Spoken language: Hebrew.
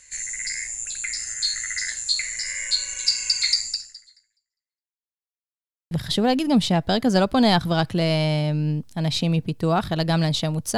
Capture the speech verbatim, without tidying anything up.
וחשוב להגיד גם שהפרק הזה לא פונה אך ורק לאנשים מפיתוח, אלא גם לאנשי מוצר.